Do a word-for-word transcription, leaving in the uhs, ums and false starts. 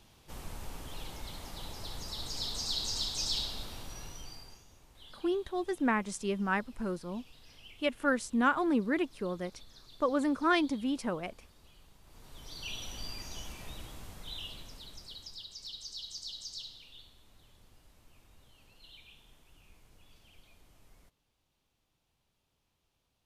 Queen told His Majesty of my proposal. He at first not only ridiculed it, but was inclined to veto it.